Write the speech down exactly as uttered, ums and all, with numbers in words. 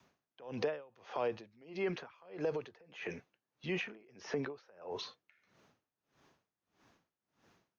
Don Dale provided medium to high level detention, usually in single cells.